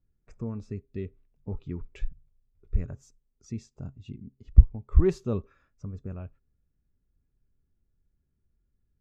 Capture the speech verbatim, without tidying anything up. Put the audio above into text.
Thorn City och gjort spelets sista gym i Pokémon Crystal som vi spelar.